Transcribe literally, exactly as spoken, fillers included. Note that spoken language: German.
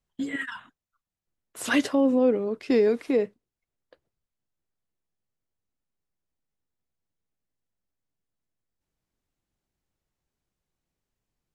Ja. zweitausend Euro, okay, okay.